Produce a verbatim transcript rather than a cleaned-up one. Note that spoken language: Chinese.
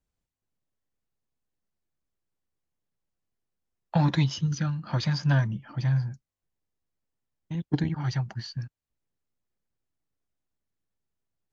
哦，对，新疆好像是那里，好像是。哎，不对，又好像不是。